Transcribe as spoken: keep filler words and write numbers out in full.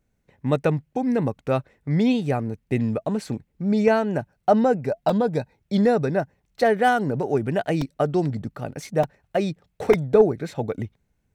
ꯃꯇꯝ ꯄꯨꯝꯅꯃꯛꯇ ꯃꯤ ꯌꯥꯝꯅ ꯇꯤꯟꯕ ꯑꯃꯁꯨꯡ ꯃꯤꯌꯥꯝꯅ ꯑꯃꯒ ꯑꯃꯒ ꯏꯟꯅꯕꯅ ꯆꯔꯥꯡꯅꯕ ꯑꯣꯏꯕꯅ ꯑꯩ ꯑꯗꯣꯝꯒꯤ ꯗꯨꯀꯥꯟ ꯑꯁꯤꯗ ꯑꯩ ꯈꯣꯏꯗꯧ ꯍꯦꯛꯇ ꯁꯥꯎꯒꯠꯂꯤ꯫